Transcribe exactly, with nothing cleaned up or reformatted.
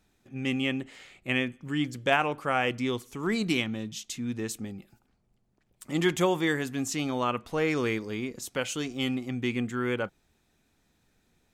minion, and it reads Battle Cry, deal three damage to this minion. Indrid Tolvir has been seeing a lot of play lately, especially in Embiggen Druid.